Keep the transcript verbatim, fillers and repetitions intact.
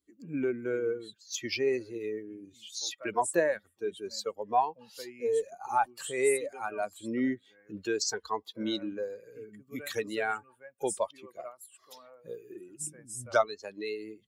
Le, le sujet supplémentaire de, de ce roman euh, a trait à la venue de cinquante mille euh, Ukrainiens au Portugal. Euh, dans les années